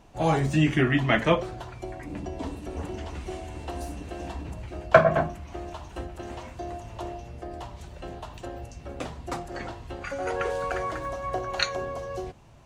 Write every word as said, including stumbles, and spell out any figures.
Oh, you think you could read my cup?